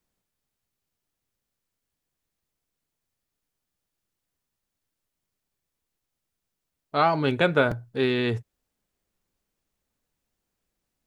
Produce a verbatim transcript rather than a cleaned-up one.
Ah, me encanta. Eh,